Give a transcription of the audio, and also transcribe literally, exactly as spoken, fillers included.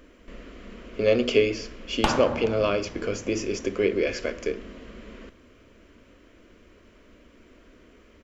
In any case, she is not penalised because this is the grade we expected.